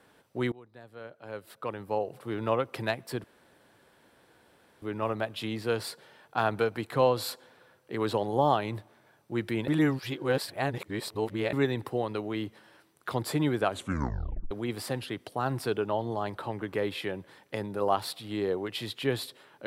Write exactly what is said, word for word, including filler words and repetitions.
we would never have got involved. We would not have connected. We would not have met Jesus. Um, but because it was online, we've been really, really important that we continue with that. We've essentially planted an online congregation in the last year, which is just a